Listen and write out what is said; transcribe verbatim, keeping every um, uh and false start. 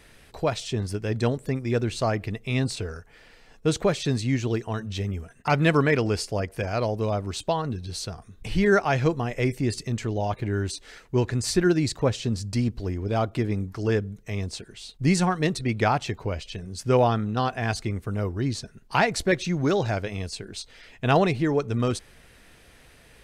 questions that they don't think the other side can answer, those questions usually aren't genuine. I've never made a list like that, although I've responded to some. Here, I hope my atheist interlocutors will consider these questions deeply without giving glib answers. These aren't meant to be gotcha questions, though I'm not asking for no reason. I expect you will have answers, and I want to hear what the most